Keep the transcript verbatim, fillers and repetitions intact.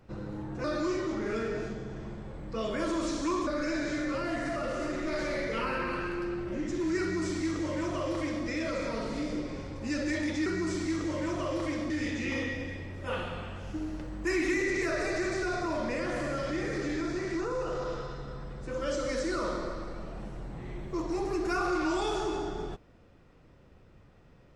É muito grande. Talvez os frutos da grande demais estavam carregados. A gente não ia conseguir comer uma uva inteira sozinho. Ia ter que conseguir comer uma uva inteira. Ah. Tem gente que até diante da promessa da bênção de Deus reclama. Você conhece alguém assim, não? Eu compro um carro novo.